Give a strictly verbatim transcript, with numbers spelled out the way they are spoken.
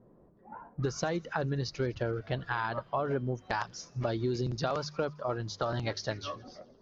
The site administrator can add or remove tabs by using JavaScript or installing extensions.